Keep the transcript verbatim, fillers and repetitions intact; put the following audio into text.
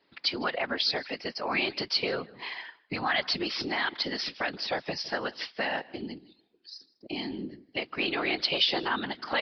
to whatever surface it's oriented to. We want it to be snapped to this front surface, so it's the in the, in the green orientation. I'm going to click